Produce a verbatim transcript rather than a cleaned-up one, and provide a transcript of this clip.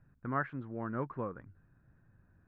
The Martians wore no clothing.